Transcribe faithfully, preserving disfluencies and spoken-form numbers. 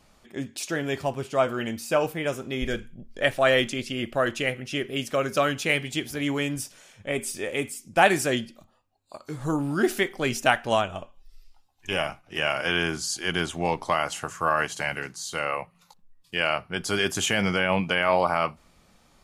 extremely accomplished driver in himself. He doesn't need a F I A G T E Pro Championship. He's got his own championships that he wins. It's it's that is a horrifically stacked lineup. Yeah, yeah, it is. It is world class for Ferrari standards. So, yeah, it's a it's a shame that they don't they all have